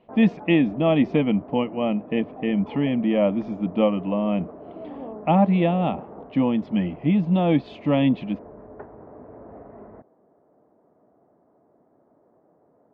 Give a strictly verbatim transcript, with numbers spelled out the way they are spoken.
This is ninety-seven point one F M, three M D R. This is the dotted line. R T R joins me. He is no stranger to